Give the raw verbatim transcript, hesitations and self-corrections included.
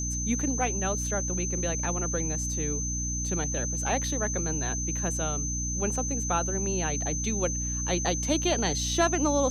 You can write notes throughout the week and be like, I want to bring this to to my therapist. I actually recommend that because um, when something's bothering me, I, I do what, I, I take it and I shove it in a little